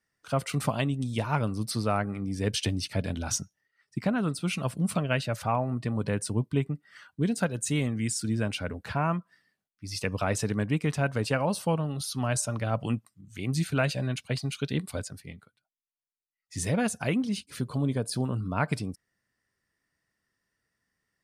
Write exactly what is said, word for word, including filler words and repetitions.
Kraft schon vor einigen Jahren sozusagen in die Selbstständigkeit entlassen. Sie kann also inzwischen auf umfangreiche Erfahrungen mit dem Modell zurückblicken und wird uns halt erzählen, wie es zu dieser Entscheidung kam, wie sich der Bereich seitdem entwickelt hat, welche Herausforderungen es zu meistern gab und wem sie vielleicht einen entsprechenden Schritt ebenfalls empfehlen könnte. Sie selber ist eigentlich für Kommunikation und Marketing